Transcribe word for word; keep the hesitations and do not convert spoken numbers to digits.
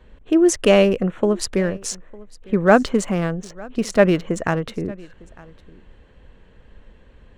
He was gay and full of spirits. He rubbed his hands. He studied his attitudes.